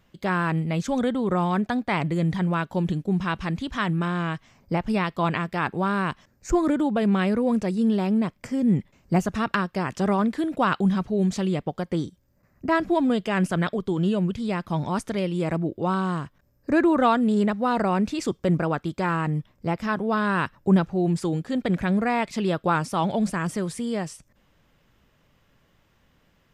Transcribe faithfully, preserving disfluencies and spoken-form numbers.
การในช่วงฤดูร้อนตั้งแต่เดือนธันวาคมถึงกุมภาพันธ์ที่ผ่านมาและพยากรณ์อากาศว่าช่วงฤดูใบไม้ร่วงจะยิ่งแล้งหนักขึ้นและสภาพอากาศจะร้อนขึ้นกว่าอุณหภูมิเฉลี่ยปกติด้านผู้อำนวยการสำนักอุตุนิยมวิทยาของออสเตรเลียระบุว่าฤดูร้อนนี้นับว่าร้อนที่สุดเป็นประวัติการณ์และคาดว่าอุณหภูมิสูงขึ้นเป็นครั้งแรกเฉลี่ยกว่าสององศาเซลเซียส